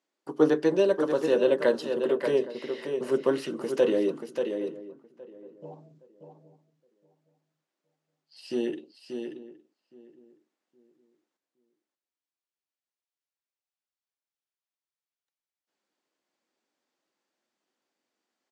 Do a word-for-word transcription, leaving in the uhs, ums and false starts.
Pues depende de la capacidad de la cancha. Yo creo que un fútbol cinco estaría bien. Estaría bien. Sí, sí.